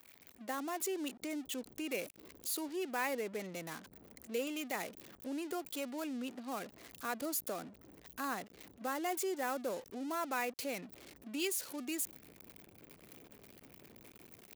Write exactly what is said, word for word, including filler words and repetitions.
ᱫᱟᱢᱟᱡᱤ ᱢᱤᱫᱴᱟᱝ ᱪᱩᱠᱛᱤ ᱨᱮ ᱥᱩᱦᱤ ᱵᱟᱭ ᱨᱮᱵᱮᱱ ᱞᱮᱱᱟ, ᱞᱟᱹᱭ ᱞᱮᱫᱟᱭ ᱩᱱᱤ ᱫᱚ ᱠᱮᱵᱚᱞ ᱢᱤᱫᱦᱚᱲ ᱟᱫᱷᱥᱛᱚᱱ ᱟᱨ ᱵᱟᱞᱟᱡᱤ ᱨᱟᱣ ᱫᱚ ᱩᱢᱟᱵᱟᱝ ᱴᱷᱮᱱ ᱫᱤᱥ ᱦᱩᱫᱤᱥ